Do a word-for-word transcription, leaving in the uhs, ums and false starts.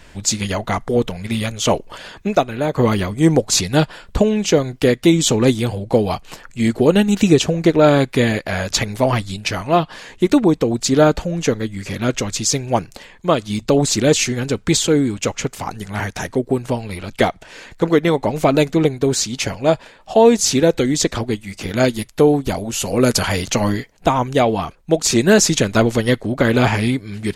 導致嘅油價波動呢啲因素。咁但係咧，佢話由於目前咧通脹嘅基數咧已經好高啊，如果咧呢啲嘅衝擊咧嘅誒情況係延長啦，亦都會導致咧通脹嘅預期咧再次升溫。咁啊，而到時咧儲銀就必須要作出反應咧，係提高官方利率噶。咁佢呢個講法咧，亦都令到市場咧開始咧對於息口嘅預期咧，亦都有所咧就係再擔憂啊。目前咧市場大部分嘅估計咧喺五月